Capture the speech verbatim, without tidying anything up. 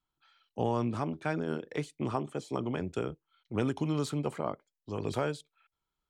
und haben keine echten, handfesten Argumente, wenn der Kunde das hinterfragt. So, das heißt,